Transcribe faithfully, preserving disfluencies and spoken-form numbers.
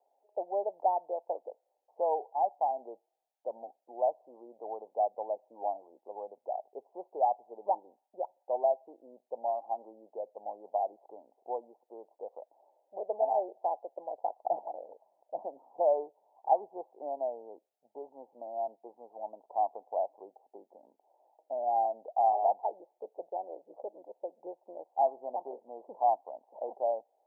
the Word of God their focus? So I find that the less you read the Word of God, the less you want to read the Word of God. It's just the opposite of right. eating. Yeah. The less you eat, the more hungry you get, the more your body screams. Boy, your spirit's different. Well, the more and I eat chocolate, the more chocolate I want to eat. And so I was just in a businessman, businesswoman's conference last week speaking. And um, I love how you split the genders. You couldn't just say business. I was in a business conference, okay?